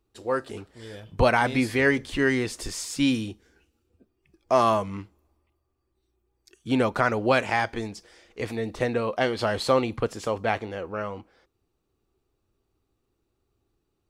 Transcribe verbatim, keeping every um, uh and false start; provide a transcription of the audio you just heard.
it's working. Yeah. But I'd be very curious to see, um, you know, kind of what happens if Nintendo, I'm sorry, Sony puts itself back in that realm.